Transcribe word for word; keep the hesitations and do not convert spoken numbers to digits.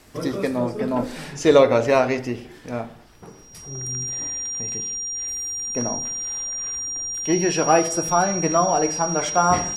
Richtig, genau, genau. Seleukas, ja, richtig. Ja. Richtig. Genau. Griechische Reich zerfallen, genau, Alexander starb.